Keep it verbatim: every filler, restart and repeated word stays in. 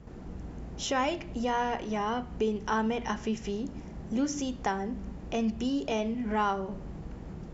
Shaikh Yahya Bin Ahmed Afifi Lucy Tan and B N Rao